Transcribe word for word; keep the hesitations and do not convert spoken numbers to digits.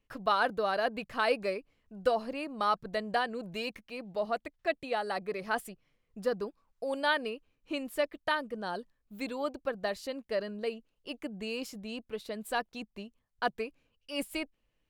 ਅਖ਼ਬਾਰ ਦੁਆਰਾ ਦਿਖਾਏ ਗਏ ਦੋਹਰੇ ਮਾਪਦੰਡਾਂ ਨੂੰ ਦੇਖ ਕੇ ਬਹੁਤ ਘਟੀਆ ਲੱਗ ਰਿਹਾ ਸੀ ਜਦੋਂ ਉਨ੍ਹਾਂ ਨੇ ਹਿੰਸਕ ਢੰਗ ਨਾਲ ਵਿਰੋਧ ਪ੍ਰਦਰਸ਼ਨ ਕਰਨ ਲਈ ਇੱਕ ਦੇਸ਼ ਦੀ ਪ੍ਰਸ਼ੰਸਾ ਕੀਤੀ ਅਤੇ ਇਸੇ